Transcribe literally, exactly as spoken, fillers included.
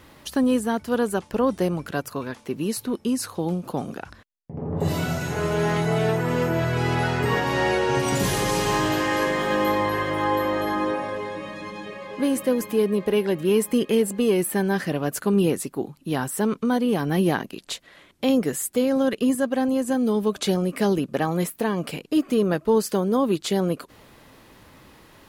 Puštanje iz zatvora za prodemokratskog aktivistu iz Hong Konga. Vi ste uz tjedni pregled vijesti S B S-a na hrvatskom jeziku. Ja sam Marijana Jagić. Angus Taylor izabran je za novog čelnika liberalne stranke i time postao novi čelnik